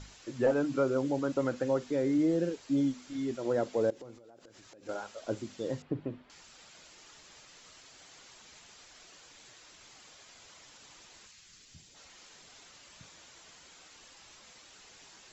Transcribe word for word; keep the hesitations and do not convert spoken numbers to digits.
Ya dentro de un momento me tengo que ir y, y no voy a poder consolarte si estás llorando. Así que